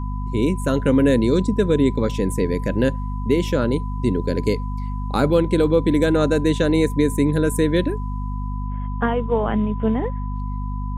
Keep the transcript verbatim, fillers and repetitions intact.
හි සංක්‍රමණ නියෝජිතවරියක වශයෙන් සේවය කරන දේශානි දිනුගලගේ. ආයුබෝවන් කියලා ඔබ පිළිගන්නවා අද දේශානි එස් බී එස් සිංහල සේවයට. ආයුබෝවන් නිපුණ.